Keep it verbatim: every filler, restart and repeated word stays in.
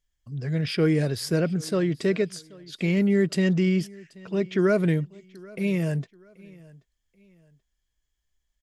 They're going to show you how to set up and sell your tickets, scan your attendees, collect your revenue, and